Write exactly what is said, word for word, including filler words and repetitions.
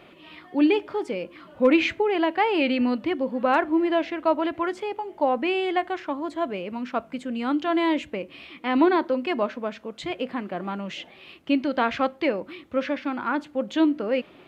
উল্লেখ্য যে হরিশপুর এলাকায় এরই মধ্যে বহুবার ভূমিধসের কবলে পড়েছে এবং কবে এই এলাকা সহজ হবে এবং সবকিছু নিয়ন্ত্রণে আসবে এমন আতঙ্কে বসবাস করছে এখানকার মানুষ। কিন্তু তা সত্ত্বেও প্রশাসন আজ পর্যন্ত